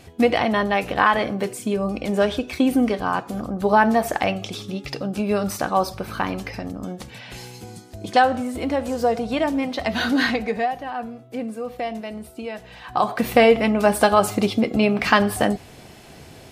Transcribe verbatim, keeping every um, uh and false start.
miteinander gerade in Beziehungen in solche Krisen geraten und woran das eigentlich liegt und wie wir uns daraus befreien können. Und ich glaube, dieses Interview sollte jeder Mensch einfach mal gehört haben. Insofern, wenn es dir auch gefällt, wenn du was daraus für dich mitnehmen kannst, dann